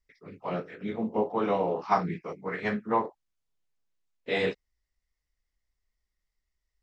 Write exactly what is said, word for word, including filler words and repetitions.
Bueno, te explico un poco los ámbitos. Por ejemplo, el